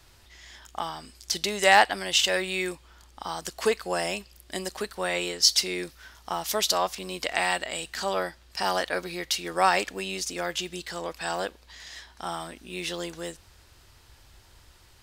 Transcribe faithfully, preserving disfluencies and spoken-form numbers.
Um, to do that, I'm going to show you uh, the quick way, and the quick way is to uh, first off, you need to add a color palette over here to your right. We use the R G B color palette, uh, usually with